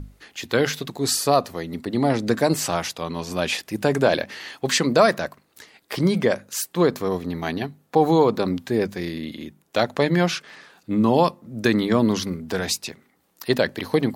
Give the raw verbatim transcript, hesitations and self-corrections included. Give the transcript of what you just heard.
читаешь, что такое саттва, и не понимаешь до конца, что оно значит, и так далее. В общем, давай так. Книга стоит твоего внимания. По выводам ты это и так поймешь, но до нее нужно дорасти. Итак, переходим к